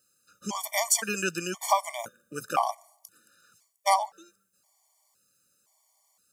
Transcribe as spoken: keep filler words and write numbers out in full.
who have entered into the new covenant with God. Now,